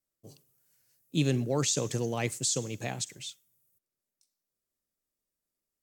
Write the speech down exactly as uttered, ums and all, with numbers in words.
even more so to the life of so many pastors.